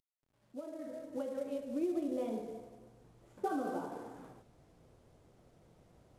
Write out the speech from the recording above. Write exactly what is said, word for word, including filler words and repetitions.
wondered whether it really meant some of us.